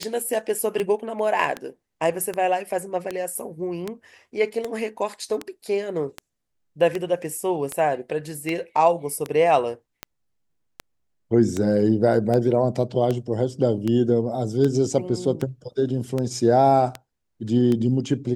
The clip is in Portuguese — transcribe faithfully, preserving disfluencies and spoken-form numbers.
Imagina se a pessoa brigou com o namorado. Aí você vai lá e faz uma avaliação ruim, e aquilo é um recorte tão pequeno da vida da pessoa, sabe? Pra dizer algo sobre ela. Pois é, e vai, vai virar uma tatuagem pro resto da vida. Às vezes essa pessoa tem Sim, o poder de influenciar, de, de multiplicar